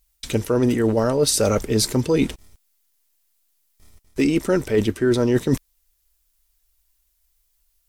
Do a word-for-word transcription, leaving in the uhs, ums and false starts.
confirming that your wireless setup is complete. The ePrint page appears on your computer.